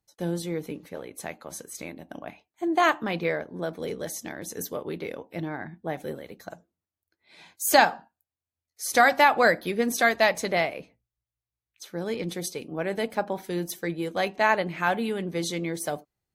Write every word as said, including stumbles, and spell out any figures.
Those are your think, feel, eat cycles that stand in the way. And that, my dear, lovely listeners, is what we do in our Lively Lady Club. So start that work. You can start that today. It's really interesting. What are the couple foods for you like that? And how do you envision yourself